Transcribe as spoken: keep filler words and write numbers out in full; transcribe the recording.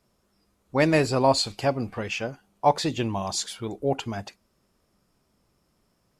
When there is a loss of cabin pressure, oxygen masks will automatically